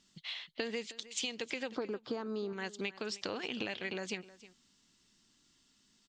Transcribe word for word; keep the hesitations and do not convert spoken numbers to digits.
Entonces, siento que eso fue lo que a mí más me costó en la relación.